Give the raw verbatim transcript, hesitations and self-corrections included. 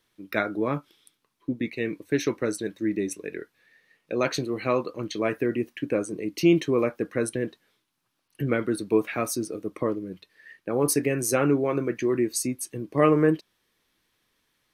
Mnangagwa, who became official president three days later. Elections were held on July thirtieth, two thousand eighteen to elect the president and members of both houses of the parliament. Now once again, ZANU won the majority of seats in parliament.